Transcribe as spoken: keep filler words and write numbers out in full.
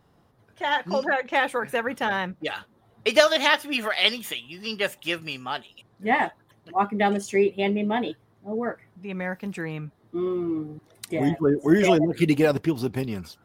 Cat, cold hard cash works every time. Yeah. It doesn't have to be for anything. You can just give me money. Yeah. Walking down the street, hand me money. It'll work. The American dream. Mm. Yeah. We're usually, we're usually yeah. lucky to get other people's opinions.